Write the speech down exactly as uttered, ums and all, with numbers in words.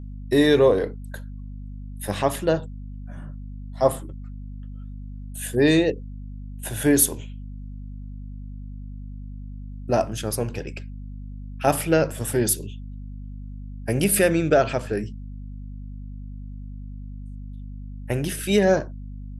ايه رأيك في حفلة حفلة في في فيصل؟ لا، مش عصام كاريكا. حفلة في فيصل. هنجيب فيها مين بقى الحفلة دي؟ هنجيب فيها